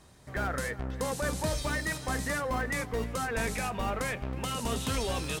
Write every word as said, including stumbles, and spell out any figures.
горы, чтобы по по ним по телу не кусали комары. Мама шила мне